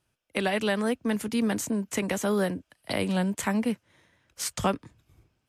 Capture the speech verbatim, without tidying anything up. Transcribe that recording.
eller et eller andet, ikke? Men fordi man sådan tænker sig ud af en, af en eller anden tankestrøm.